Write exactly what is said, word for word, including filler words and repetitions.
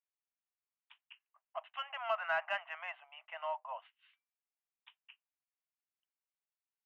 ọtụtụ ndị mmadụ na-aga njem ezumike n'Ọgọst.